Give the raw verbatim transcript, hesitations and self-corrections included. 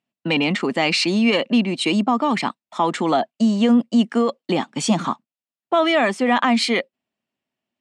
美联储在十一月利率决议报告上抛出了一鹰一鸽两个信号。鲍威尔虽然暗示